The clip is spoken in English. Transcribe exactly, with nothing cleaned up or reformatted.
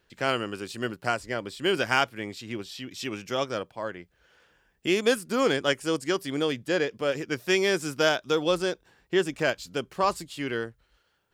She kind of remembers it. She remembers passing out, but she remembers it happening. She he was she she was drugged at a party. He admits doing it, like, so it's guilty. We know he did it, but the thing is, is that there wasn't. Here's the catch: the prosecutor